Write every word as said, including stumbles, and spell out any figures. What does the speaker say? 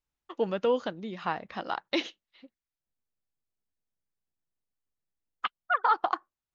我们都很厉害，看来。